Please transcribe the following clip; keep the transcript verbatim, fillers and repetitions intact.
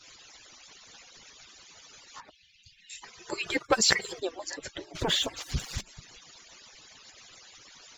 Будет последним, он за вторым пошел.